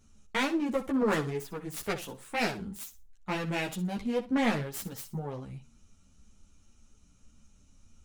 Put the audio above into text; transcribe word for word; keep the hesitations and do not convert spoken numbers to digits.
I knew that the Morleys were his special friends. I imagine that he admires Miss Morley.